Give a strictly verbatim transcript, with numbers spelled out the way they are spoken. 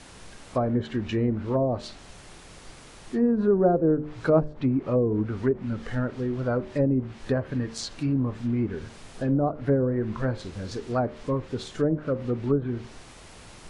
by Mister James Ross. It is a rather gusty ode, written apparently without any definite scheme of meter, and not very impressive, as it lacked both the strength of the blizzard